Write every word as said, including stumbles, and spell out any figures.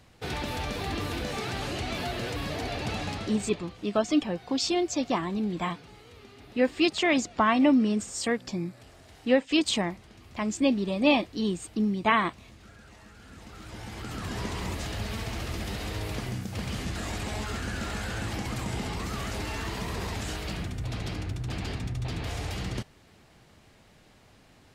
이지부, 이것은 결코 쉬운 책이 아닙니다. Your future is by no means certain. Your future, 당신의 미래는 is, 입니다.